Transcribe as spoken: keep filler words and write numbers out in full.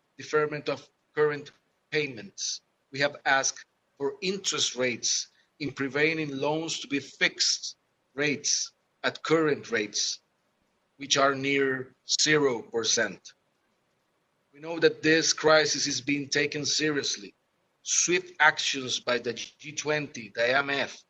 deferment of current payments. We have asked for interest rates in prevailing loans to be fixed rates at current rates, which are near zero percent. We know that this crisis is being taken seriously. Swift actions by the G twenty, the I M F,